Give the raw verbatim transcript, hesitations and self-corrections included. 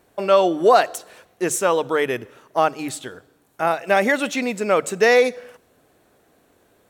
know what is celebrated on Easter. Uh, now, here's what you need to know. Today,